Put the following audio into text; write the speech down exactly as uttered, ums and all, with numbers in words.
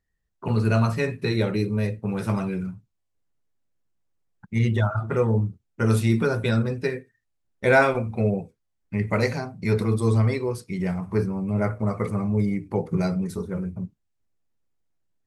conocer a más gente y abrirme como de esa manera. Y ya, pero, pero sí, pues finalmente era como mi pareja y otros dos amigos y ya, pues no, no era una persona muy popular, muy sociable tampoco.